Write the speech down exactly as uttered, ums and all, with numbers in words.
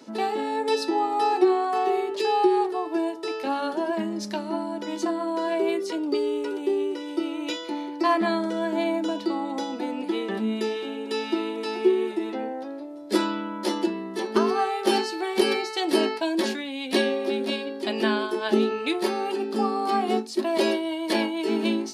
There is one I travel with because God resides in me, and I'm at home in Him. I was raised in the country, and I knew the quiet space.